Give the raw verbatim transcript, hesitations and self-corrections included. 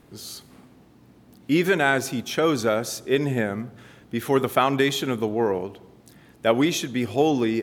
even as he chose us in him before the foundation of the world, that we should be holy